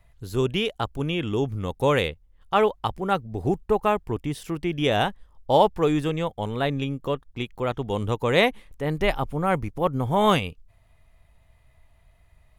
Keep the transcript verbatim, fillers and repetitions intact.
যদি আপুনি লোভ নকৰে আৰু আপোনাক বহুত টকাৰ প্ৰতিশ্ৰুতি দিয়া অপ্ৰয়োজনীয় অনলাইন লিংকত ক্লিক কৰাটো বন্ধ কৰে তেন্তে আপোনাৰ বিপদ নহয়।